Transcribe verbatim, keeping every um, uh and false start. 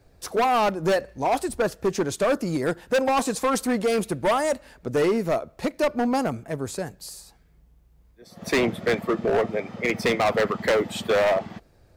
Squad that lost its best pitcher to start the year, then lost its first three games to Bryant, but they've uh, picked up momentum ever since. This team's been through more than any team I've ever coached. Uh,